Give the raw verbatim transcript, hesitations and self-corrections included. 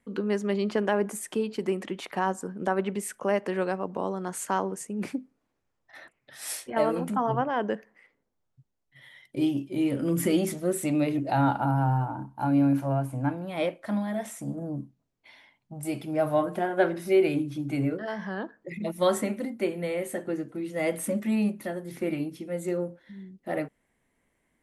Tudo mesmo, a gente andava de skate dentro de casa, andava de bicicleta, jogava bola na sala, assim. E É ela não muito falava bom. nada. E, e eu não sei se você, mas a, a, a minha mãe falou assim, na minha época não era assim. Dizer que minha avó me tratava diferente, entendeu? Aham. Minha avó sempre tem, né? Essa coisa com os netos, sempre trata diferente, mas eu, Hum. cara,